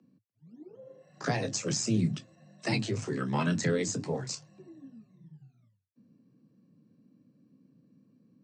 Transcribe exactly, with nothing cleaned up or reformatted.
Credits received. Thank you for your monetary support.